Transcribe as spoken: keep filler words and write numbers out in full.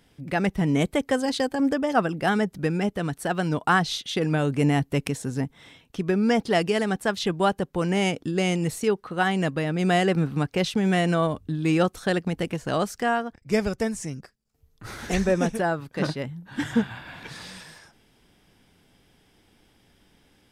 גם את הנתק הזה שאתה מדבר, אבל גם את באמת המצב הנואש של מארגני הטקס הזה. כי באמת להגיע למצב שבו אתה פונה לנשיא אוקראינה בימים האלה ומבקש ממנו להיות חלק מטקס האוסקר. גבר טנסינג. הם במצב קשה.